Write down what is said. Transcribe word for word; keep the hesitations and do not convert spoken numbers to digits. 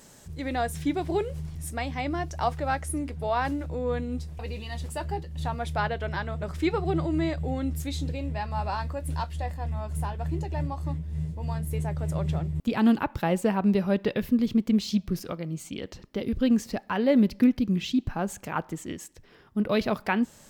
Ich bin aus Fieberbrunn, das ist meine Heimat, aufgewachsen, geboren und, wie die Lena schon gesagt hat, schauen wir später dann auch noch nach Fieberbrunn um und zwischendrin werden wir aber auch einen kurzen Abstecher nach Saalbach-Hinterglemm machen, wo wir uns das auch kurz anschauen. Die An- und Abreise haben wir heute öffentlich mit dem Skibus organisiert, der übrigens für alle mit gültigem Skipass gratis ist und euch auch ganz